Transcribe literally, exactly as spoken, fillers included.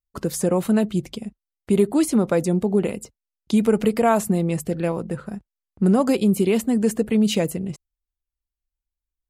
продуктов, сыров и напитки. Перекусим и пойдем погулять. Кипр – прекрасное место для отдыха. Много интересных достопримечательностей.